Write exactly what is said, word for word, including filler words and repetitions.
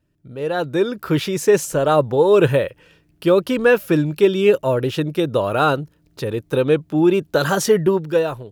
मेरा दिल खुशी से सराबोर है क्योंकि मैं फ़िल्म के लिए ऑडिशन के दौरान चरित्र में पूरी तरह से डूब गया हूँ।